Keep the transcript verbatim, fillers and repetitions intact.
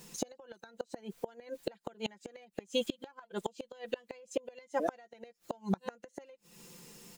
Por lo tanto, se disponen las coordinaciones específicas a propósito del Plan Calles Sin Violencia para tener con bastante selectividad